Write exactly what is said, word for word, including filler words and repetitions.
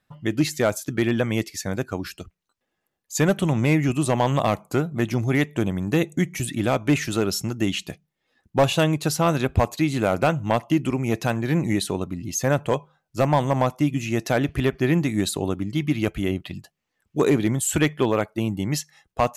ve dış siyaseti belirleme yetkisine de kavuştu. Senatonun mevcudu zamanla arttı ve Cumhuriyet döneminde üç yüz ila beş yüz arasında değişti. Başlangıçta sadece patricilerden maddi durumu yetenlerin üyesi olabildiği senato, zamanla maddi gücü yeterli pleblerin de üyesi olabildiği bir yapıya evrildi. Bu evrimin sürekli olarak değindiğimiz